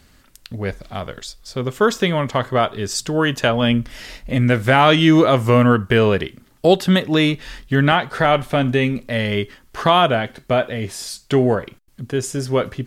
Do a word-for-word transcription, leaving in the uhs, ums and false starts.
with others. So the first thing I want to talk about is storytelling and the value of vulnerability. Ultimately, you're not crowdfunding a product, but a story. This is what people